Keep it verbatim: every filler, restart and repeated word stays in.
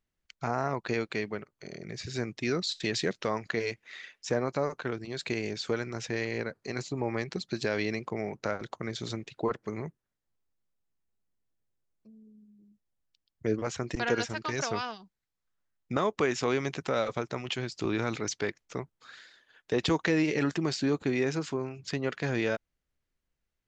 Ah, ok, ok. Bueno, en ese sentido sí es cierto, aunque se ha notado que los niños que suelen nacer en estos momentos, pues ya vienen como tal con esos anticuerpos, ¿no? Mm, Es bastante Pero no está interesante eso. comprobado. No, pues obviamente todavía faltan muchos estudios al respecto. De hecho, que di- el último estudio que vi de eso fue un señor que había